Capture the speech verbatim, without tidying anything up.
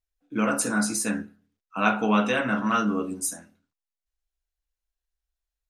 Loratzen hasi zen, halako batean ernaldu egin zen.